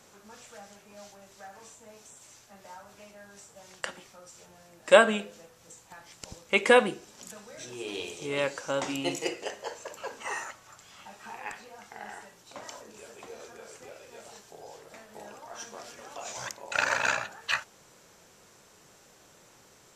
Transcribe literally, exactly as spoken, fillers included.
would much rather deal with rattlesnakes and alligators than Cubby. Post in an Cubby. This patch full of hey, Cubby. Yeah. Yeah, Cubby. I called Jeff and I said, Jeff, you got it, got it, got it, got it. Four, four, four, four.